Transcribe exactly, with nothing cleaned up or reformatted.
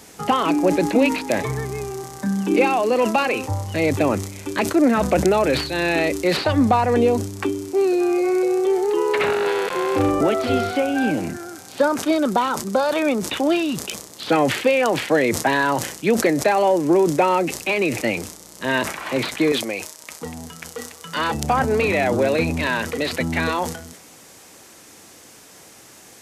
Talk with the Tweakster. Yo, little buddy. How you doing? I couldn't help but notice, uh, is something bothering you? What's he saying? Something about butter and tweak. So feel free, pal. You can tell old Rude Dog anything. Uh, excuse me. Uh, pardon me there, Willie, uh, Mister Cow.